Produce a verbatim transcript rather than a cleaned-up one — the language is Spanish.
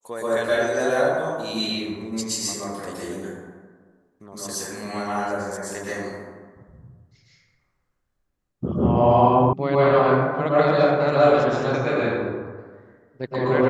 Coca-Cola de helado y muchísima proteína. No sé cómo más este tema. Oh, bueno, creo que ya está la versión este de, de correr